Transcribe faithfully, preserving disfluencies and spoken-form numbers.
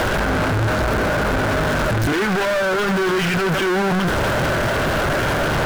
They were in the Legion of Doom.